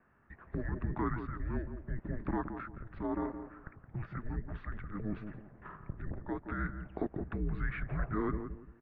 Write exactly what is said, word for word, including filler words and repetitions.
Повод ударить имел un contract țara însemnând cu sângele nostru. Din păcate, acum douăzeci și doi de ani,